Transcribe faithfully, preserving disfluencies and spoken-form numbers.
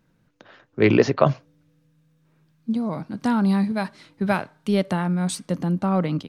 villisika. Joo, no tämä on ihan hyvä, hyvä tietää myös sitten tämän taudinkin